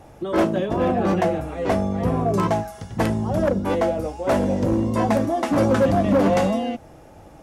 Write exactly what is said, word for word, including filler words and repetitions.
No, te digo que es aire, aire, aire. A ver. Ella lo puede.